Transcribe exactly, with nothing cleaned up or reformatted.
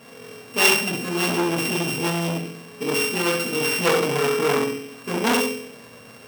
Thank you for reading the T V, the sports, the sport, and the